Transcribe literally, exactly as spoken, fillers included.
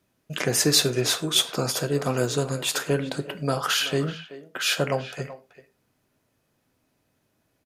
Classés, ce vaisseaux sont installés dans la zone industrielle d'Ottmarsheim-Chalampé.